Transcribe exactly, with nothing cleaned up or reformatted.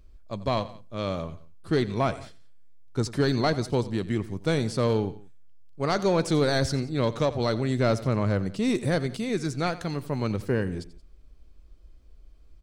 about uh, creating life, because creating life is supposed to be a beautiful thing. So when I go into it asking, you know, a couple, like, when are you guys planning on having a kid, having kids, it's not coming from a nefarious